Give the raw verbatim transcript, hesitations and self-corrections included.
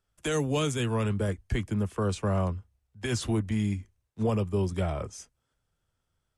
if there was a running back picked in the first round, this would be one of those guys.